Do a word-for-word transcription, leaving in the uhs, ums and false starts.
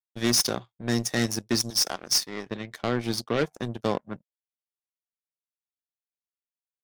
Vista maintains a business atmosphere that encourages growth and development.